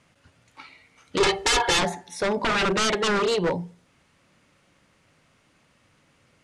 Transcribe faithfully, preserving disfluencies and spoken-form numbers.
Las patas son color verde olivo.